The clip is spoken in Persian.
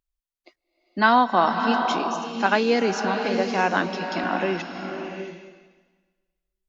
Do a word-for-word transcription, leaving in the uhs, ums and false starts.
نه آقا، هیچ چیز. فقط یه ریسمان پیدا کردم که کنار ریش